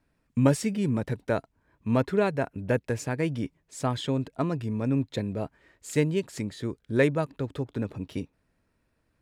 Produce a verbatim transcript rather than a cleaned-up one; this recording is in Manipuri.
ꯃꯁꯤꯒꯤ ꯃꯊꯛꯇ, ꯃꯊꯨꯔꯥꯗ ꯗꯠꯇ ꯁꯥꯒꯩꯒꯤ ꯁꯥꯁꯣꯟ ꯑꯃꯒꯤ ꯃꯅꯨꯡ ꯆꯟꯕ ꯁꯦꯟꯌꯦꯛꯁꯤꯡꯁꯨ ꯂꯩꯕꯥꯛ ꯇꯧꯊꯣꯛꯇꯨꯅ ꯐꯪꯈꯤ꯫